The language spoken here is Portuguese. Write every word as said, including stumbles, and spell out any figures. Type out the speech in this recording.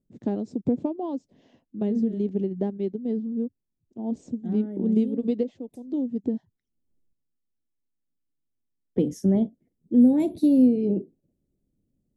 ficaram super famosos. Mas o Uhum. livro, ele dá medo mesmo, viu? Nossa, o li- Ah, o livro me imagino. deixou com dúvida. Penso, né? Não é que